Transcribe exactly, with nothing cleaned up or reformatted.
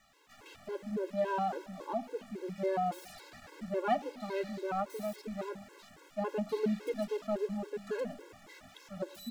hat hier sehr ausgespielt und sehr, sehr weit gehalten. Der Ratsingerschiene hat, der hat dann kommuniziert, dass er quasi homosexuell ist. Und das